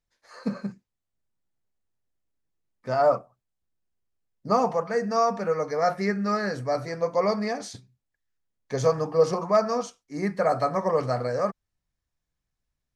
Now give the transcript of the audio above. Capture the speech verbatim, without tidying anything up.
Claro. No, por ley no, pero lo que va haciendo es, va haciendo colonias, que son núcleos urbanos, y tratando con los de alrededor.